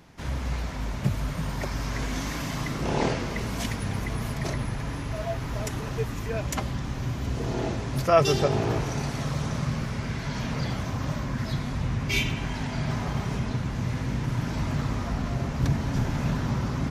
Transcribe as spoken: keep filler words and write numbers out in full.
Está, está, está.